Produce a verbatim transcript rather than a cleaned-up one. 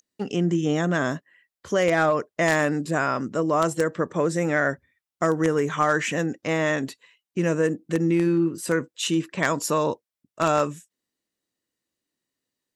Indiana play out, and um, the laws they're proposing are are really harsh. And and you know the the new sort of chief counsel of